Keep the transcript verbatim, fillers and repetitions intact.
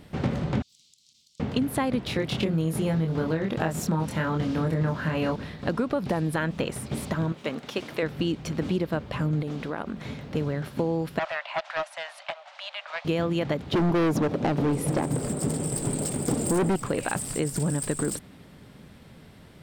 Inside a church gymnasium in Willard, a small town in northern Ohio, a group of danzantes stomp and kick their feet to the beat of a pounding drum. They wear full feathered headdresses and beaded regalia that jingles with every step. Ruby Cuevas is one of the group's